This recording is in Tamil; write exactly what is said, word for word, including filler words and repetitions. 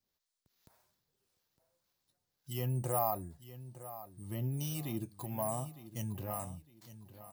என்றாள். வெந்நீர் இருக்குமா என்றான்.